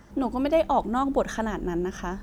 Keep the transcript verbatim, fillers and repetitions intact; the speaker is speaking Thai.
หนูก็ไม่ได้ออกนอกบทขนาดนั้นนะคะ